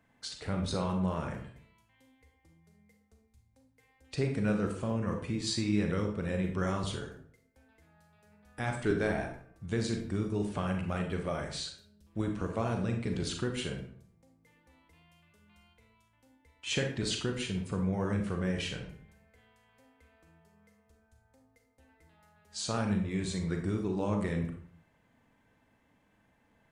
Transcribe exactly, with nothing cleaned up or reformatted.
comes online. Take another phone or P C and open any browser. After that, visit Google Find My Device. We provide link in description. Check description for more information. Sign in using the Google login.